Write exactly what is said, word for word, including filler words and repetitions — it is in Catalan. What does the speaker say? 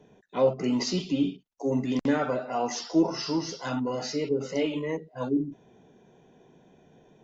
Al principi, combinava els cursos amb la seva feina a un